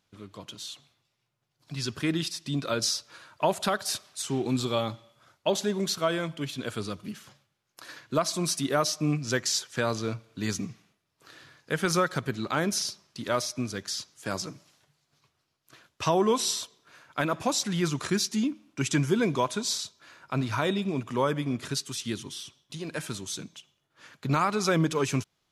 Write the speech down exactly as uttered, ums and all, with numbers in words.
Gottes. Diese Predigt dient als Auftakt zu unserer Auslegungsreihe durch den Epheserbrief. Lasst uns die ersten sechs Verse lesen. Epheser Kapitel eins, die ersten sechs Verse. Paulus, ein Apostel Jesu Christi, durch den Willen Gottes, an die Heiligen und Gläubigen in Christus Jesus, die in Ephesus sind. Gnade sei mit euch und